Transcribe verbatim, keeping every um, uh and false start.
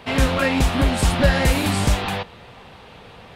Away through space.